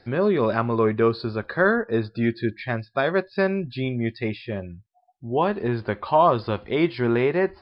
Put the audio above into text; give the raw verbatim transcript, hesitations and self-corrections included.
Familial amyloidosis occur is due to transthyretin gene mutation. What is the cause of age-related